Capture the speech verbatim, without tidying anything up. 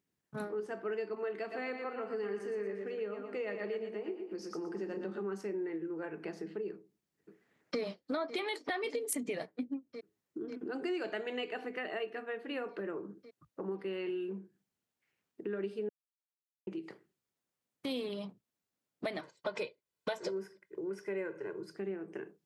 Ah. O sea, porque como el café por lo general se bebe frío, que caliente, pues como que se te antoja más en el lugar que hace frío. Sí, no, tiene, también tiene sentido. Aunque digo, también hay café, hay café frío, pero como que el, el original. Sí. Bueno, ok, basta. Bus, buscaré otra, buscaré otra.